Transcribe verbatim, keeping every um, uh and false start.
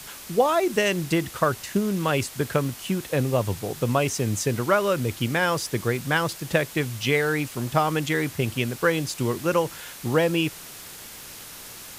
Why then did cartoon mice become cute and lovable? The mice in Cinderella, Mickey Mouse, The Great Mouse Detective, Jerry from Tom and Jerry, Pinky and the Brain, Stuart Little, Remy.